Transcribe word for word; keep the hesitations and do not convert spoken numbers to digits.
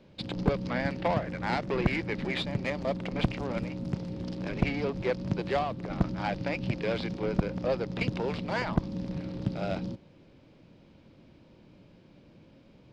man for it. And I believe if we send him up to Mister Rooney, that he'll get the job done. I think he does it with uh, other peoples now. Uh,